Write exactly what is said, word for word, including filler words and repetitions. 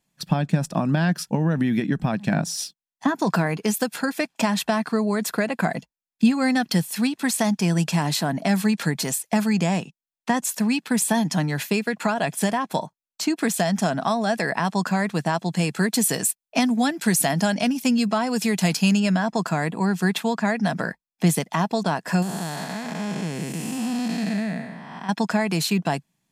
podcast on Max or wherever you get your podcasts. Apple Card is the perfect cashback rewards credit card. You earn up to three percent daily cash on every purchase every day. That's three percent on your favorite products at Apple, two percent on all other Apple Card with Apple Pay purchases, and one percent on anything you buy with your titanium Apple Card or virtual card number. Visit apple dot co. Apple Card issued by